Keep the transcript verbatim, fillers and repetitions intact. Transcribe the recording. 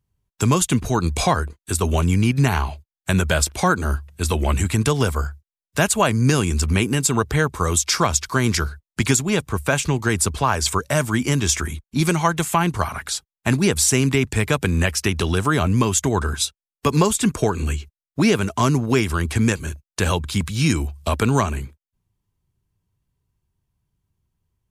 The most important part is the one you need now, and the best partner is the one who can deliver. That's why millions of maintenance and repair pros trust Grainger, because we have professional-grade supplies for every industry, even hard-to-find products. And we have same-day pickup and next-day delivery on most orders. But most importantly, we have an unwavering commitment to help keep you up and running.